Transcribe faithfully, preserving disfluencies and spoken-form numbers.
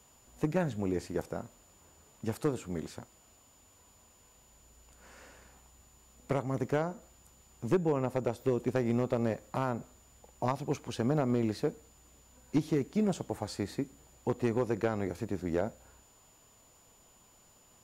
Δεν κάνεις μουλή εσύ γι' αυτά. Γι' αυτό δεν σου μίλησα. Πραγματικά δεν μπορώ να φανταστώ τι θα γινόταν αν ο άνθρωπος που σε μένα μίλησε είχε εκείνος αποφασίσει ότι εγώ δεν κάνω για αυτή τη δουλειά